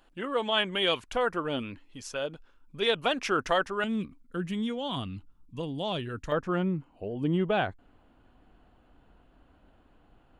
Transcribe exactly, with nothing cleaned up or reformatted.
"You remind me of Tartarin," he said. "The adventure Tartarin urging you on, the lawyer Tartarin holding you back."